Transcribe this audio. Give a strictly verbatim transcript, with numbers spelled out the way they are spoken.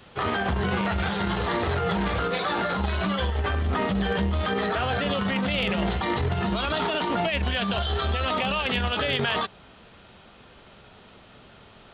Stava facendo un filmino. Non la mettono su Facebook, c'è una carogna, non lo devi mettere.